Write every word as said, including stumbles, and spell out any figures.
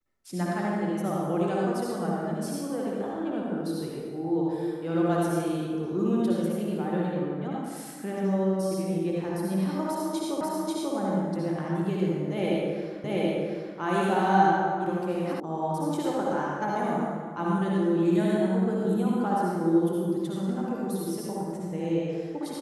지난 카렌들에서 머리가 커지고 나면은 친구들에게 따돌림을 받을 수도 있고 여러 가지 또 의문점이 생기기 마련이거든요. 그래서 지금 이게 단순히 학업 성취도 성취도 간의 문제는 아니게 되는데 네 아이가 이렇게 학 어 성취도가 낮다면 아무래도 일 년이나 혹은 이 년까지도 좀 늦춰서 생각해 볼 수 있을 것 같은데 혹시